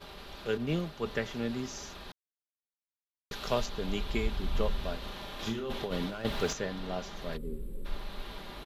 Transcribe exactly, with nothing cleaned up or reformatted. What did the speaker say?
A new protectionist caused the Nikkei to drop by zero point nine percent last Friday.